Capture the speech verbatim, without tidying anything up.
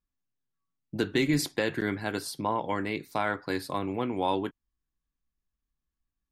The biggest bedroom had a small ornate fireplace on one wall which